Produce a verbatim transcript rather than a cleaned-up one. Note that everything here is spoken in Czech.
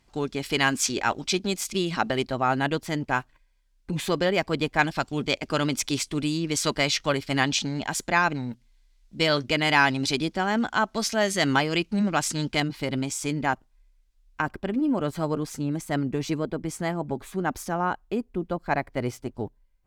fakultě financí a účetnictví habilitoval na docenta. Působil jako děkan Fakulty ekonomických studií Vysoké školy finanční a správní. Byl generálním ředitelem a posléze majoritním vlastníkem firmy Syndat. A k prvnímu rozhovoru s ním jsem do životopisného boxu napsala i tuto charakteristiku.